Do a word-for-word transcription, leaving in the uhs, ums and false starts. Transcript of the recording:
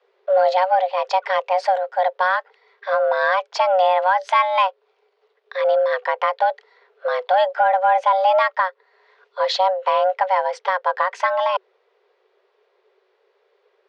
म्हज्या भुरग्याचें खातें सुरू करपाक हांव मातशें नेर्वोज जाल्लें आनी म्हाका तातूंत मातूय गडबड जाल्ली नाका अशें बँक वेवस्थापकाक सांगलें.